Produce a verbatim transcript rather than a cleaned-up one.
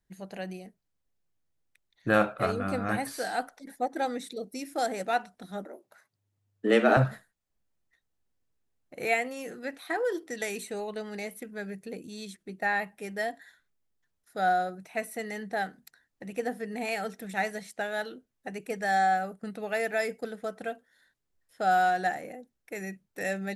الفترة دي يعني. لا يعني انا يمكن بحس عكس. اكتر فترة مش لطيفة هي بعد التخرج. ليه بقى؟ يعني بتحاول تلاقي شغل مناسب ما بتلاقيش بتاع كده، فبتحس ان انت بعد كده في النهاية قلت مش عايزة اشتغل بعد كده، كنت بغير رأيي كل فترة. فلا يعني كانت